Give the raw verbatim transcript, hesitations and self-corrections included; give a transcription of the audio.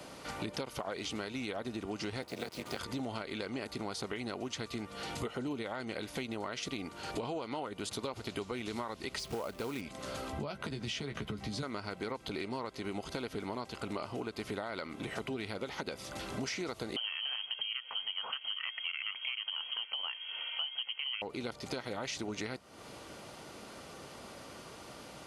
لترفع إجمالي عدد الوجهات التي تخدمها إلى مئة وسبعين وجهة بحلول عام ألفين وعشرين، وهو موعد استضافة دبي لمعرض إكسبو الدولي. وأكدت الشركة التزامها بربط الإمارة بمختلف المناطق المأهولة في العالم لحضور هذا الحدث، مشيرة إلى افتتاح عشر وجهات